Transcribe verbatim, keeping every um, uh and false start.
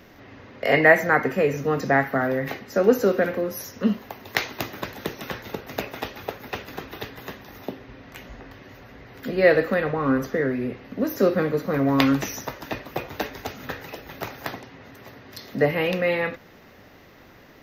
And that's not the case. It's going to backfire. So what's Two of Pentacles? Yeah, the Queen of Wands, period. What's Two of Pentacles, Queen of Wands? The Hangman.